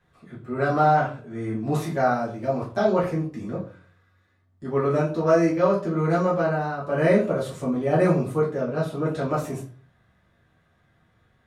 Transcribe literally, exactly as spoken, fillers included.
el programa de música, digamos, tango argentino, y por lo tanto va dedicado este programa para, para él, para sus familiares. Un fuerte abrazo, nuestras más sinceras